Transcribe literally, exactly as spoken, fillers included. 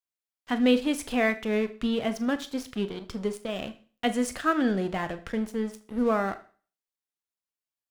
have made his character be as much disputed to this day as is commonly that of princes who are